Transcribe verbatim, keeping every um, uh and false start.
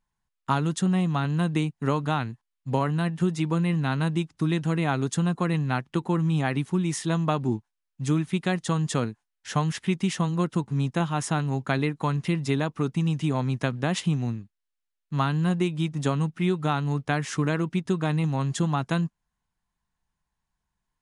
আলোচনায় মান্না দে র গান বর্ণাঢ্য জীবনের নানা দিক তুলে ধরে আলোচনা করেন নাট্যকর্মী আরিফুল ইসলাম বাবু, জুলফিকার চঞ্চল, সংস্কৃতি সংগঠক মিতা হাসান ও কালের কণ্ঠের জেলা প্রতিনিধি অমিতাভ দাস হিমুন। মান্না দে গীত জনপ্রিয় গান ও তার সুরারোপিত গানে মঞ্চ মাতান।